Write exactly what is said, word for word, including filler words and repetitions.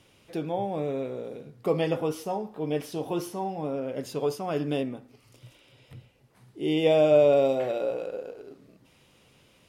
Exactement euh, comme elle ressent, comme elle se ressent, euh, elle se ressent elle-même. Et euh,